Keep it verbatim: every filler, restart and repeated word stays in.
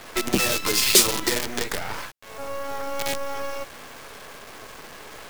It never show that nigga.